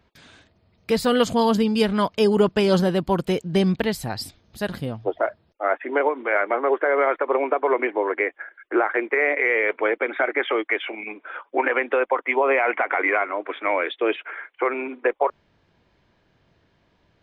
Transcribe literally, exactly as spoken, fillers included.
¿Qué son los Juegos de Invierno Europeos de Deporte de Empresas, Sergio? Pues así me, además me gusta que me haga esta pregunta por lo mismo, porque la gente eh, puede pensar que, soy, que es un, un evento deportivo de alta calidad, ¿no? Pues no, esto es son deportes